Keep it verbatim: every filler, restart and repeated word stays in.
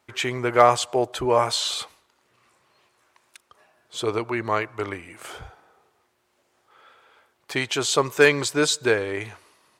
preaching the gospel to us so that we might believe. Teach us some things this day